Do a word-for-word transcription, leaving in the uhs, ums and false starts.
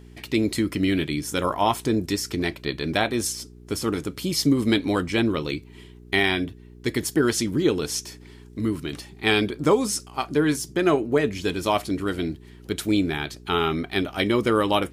connecting two communities that are often disconnected, and that is the sort of the peace movement more generally, and the conspiracy realist movement. And those, uh, there has been a wedge that is often driven between that. Um, and I know there are a lot of